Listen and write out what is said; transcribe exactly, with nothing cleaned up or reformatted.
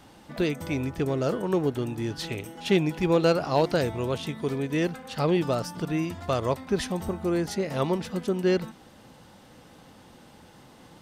একটি নীতিমালার অনুমোদন দিয়েছে। সেই নীতিমালার আওতায় প্রবাসী কর্মীদের স্বামী বা স্ত্রী বা রক্তের সম্পর্ক রয়েছে এমন স্বজনদের